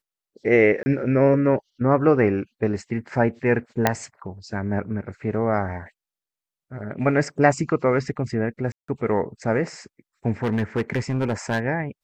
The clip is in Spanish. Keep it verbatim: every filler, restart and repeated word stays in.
Eh, no, no, no, no hablo del, del Street Fighter clásico, o sea, me, me refiero a, a- bueno, es clásico, todavía se considera clásico, pero, ¿sabes? Conforme fue creciendo la saga,